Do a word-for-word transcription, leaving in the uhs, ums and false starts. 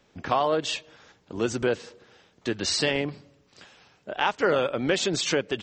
In college, Elizabeth did the same. After a, a missions trip that